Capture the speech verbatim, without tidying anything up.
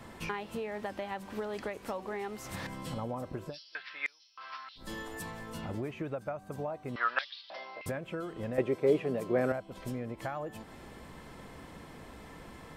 I hear that they have really great programs. And I want to present this to you. I wish you the best of luck in your next venture in education at Grand Rapids Community College.